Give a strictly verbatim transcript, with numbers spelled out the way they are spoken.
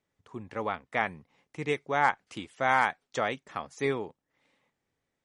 ทุนระหว่างกันที่เรียกว่า ที เอฟ เอ Joint Council